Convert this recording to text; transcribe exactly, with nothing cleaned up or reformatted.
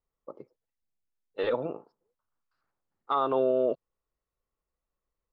えーほんあのー